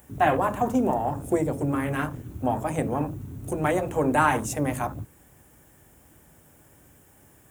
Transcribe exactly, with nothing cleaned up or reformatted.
แต่ว่าเท่าที่หมอคุยกับคุณไม้นะหมอก็เห็นว่าคุณไม้ยังทนได้ใช่ไหมครับ